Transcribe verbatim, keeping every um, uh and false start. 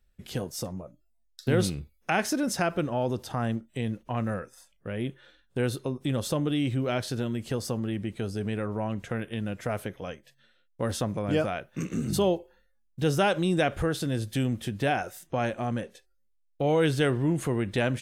killed someone. There's mm. accidents happen all the time in on Earth, right? There's you know somebody who accidentally kills somebody because they made a wrong turn in a traffic light or something like yep. that. So does that mean that person is doomed to death by Amit, or is there room for redemption?